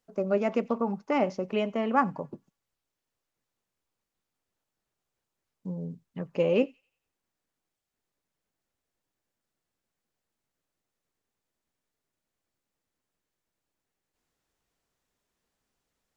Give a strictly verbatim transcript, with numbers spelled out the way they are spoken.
Tengo ya tiempo con ustedes, soy cliente del banco. Mm, ok.